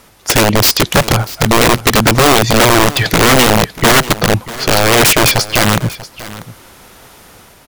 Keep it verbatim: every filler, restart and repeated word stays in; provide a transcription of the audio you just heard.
Цель института – обменивать передовыми зелеными технологиями и опытом с развивающимися странами.